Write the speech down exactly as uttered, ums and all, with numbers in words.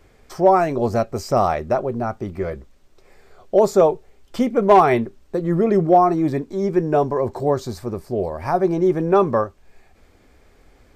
triangles at the side. That would not be good. Also, keep in mind that you really want to use an even number of courses for the floor. Having an even number